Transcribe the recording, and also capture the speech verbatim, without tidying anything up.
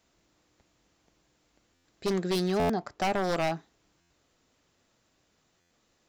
пингвиненок тороро